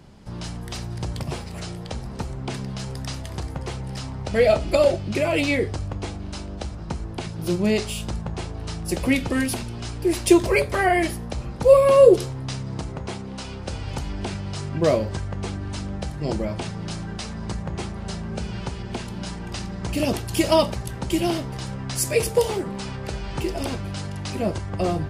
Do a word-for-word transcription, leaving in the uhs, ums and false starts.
Hurry up, go! Get out of here! The witch. The creepers. There's two creepers! Woo! Bro. Come on, bro. Get up! Get up! Get up! Spacebar! Get up! Get up! Um.